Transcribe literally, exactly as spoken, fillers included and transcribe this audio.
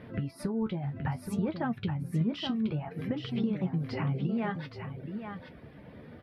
Episode basiert auf den Wünschen der fünfjährigen Thalia